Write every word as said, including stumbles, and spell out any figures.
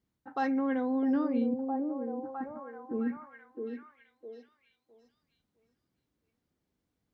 pack número uno y